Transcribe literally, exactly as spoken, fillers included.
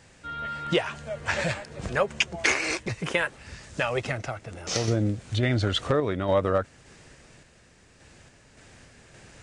Yeah. Nope. Can't. No, we can't talk to them. Well, then, James, there's clearly no other